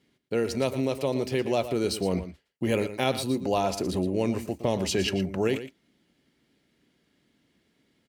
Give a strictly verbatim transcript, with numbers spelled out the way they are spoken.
There is nothing left on the table after this one. We had an absolute blast. It was a wonderful conversation. We break